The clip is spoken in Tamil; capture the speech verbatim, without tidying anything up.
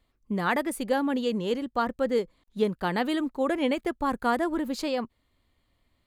நாடக சிகாமணியை நேரில் பார்ப்பது என் கனவிலும் கூட நினைத்துப் பார்க்காத ஒரு விஷயம்